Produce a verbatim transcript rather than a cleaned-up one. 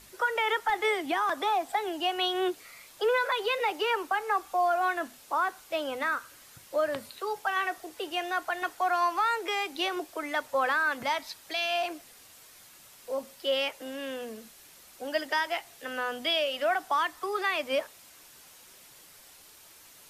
கொண்டிருப்பது யாதேசன் கேமிங். இனி நம்ம என்ன கேம் பண்ண போறோம்னு பார்த்தீங்கன்னா ஒரு சூப்பரான குட்டி கேம் தான் பண்ண போறோம். வாங்க கேமுக்குள்ள போலாம். Let's play. ஓகே, ம் உங்களுக்காக நம்ம வந்து இதோட பார்ட் டூ தான் இது.